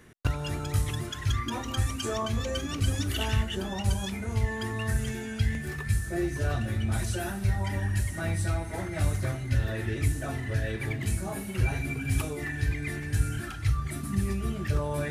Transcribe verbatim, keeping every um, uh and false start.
Cho mình chúng ta tròn đôi, bây giờ mình mãi xa nhau, mai sau có nhau trong đời, đêm đông về cũng không lạnh lùng. Những đồi